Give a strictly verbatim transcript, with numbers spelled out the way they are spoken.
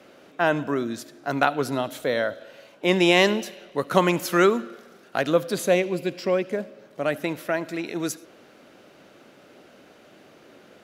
and bruised, and that was not fair. In the end, we're coming through. I'd love to say it was the Troika, but I think, frankly, it was